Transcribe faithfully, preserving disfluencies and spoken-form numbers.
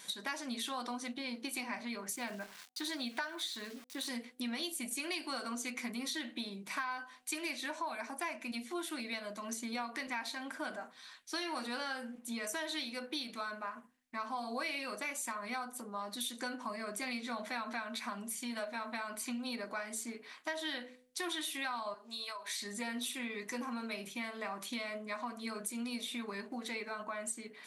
是，但是你说的东西毕毕竟还是有限的，就是你当时就是你们一起经历过的东西，肯定是比他经历之后然后再给你复述一遍的东西要更加深刻的，所以我觉得也算是一个弊端吧。然后我也有在想要怎么就是跟朋友建立这种非常非常长期的非常非常亲密的关系，但是就是需要你有时间去跟他们每天聊天，然后你有精力去维护这一段关系，